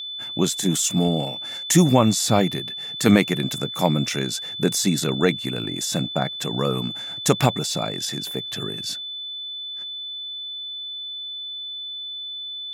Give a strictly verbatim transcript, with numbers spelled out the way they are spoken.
was too small, too one-sided to make it into the commentaries that Caesar regularly sent back to Rome to publicize his victories.